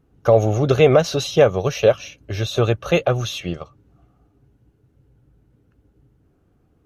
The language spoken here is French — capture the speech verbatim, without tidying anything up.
Quand vous voudrez m'associer à vos recherches, je serai prêt à vous suivre.